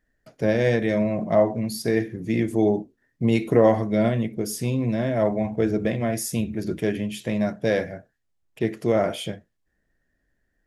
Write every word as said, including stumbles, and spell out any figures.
bactéria, um, algum ser vivo micro-orgânico, assim, né? Alguma coisa bem mais simples do que a gente tem na Terra. O que que tu acha?